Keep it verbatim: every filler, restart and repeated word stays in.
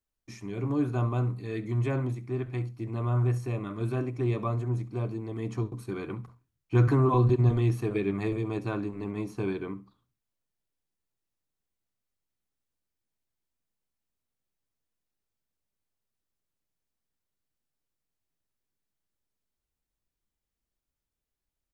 düşünüyorum. O yüzden ben e, güncel müzikleri pek dinlemem ve sevmem. Özellikle yabancı müzikler dinlemeyi çok severim. Rock and roll dinlemeyi severim. Heavy metal dinlemeyi severim.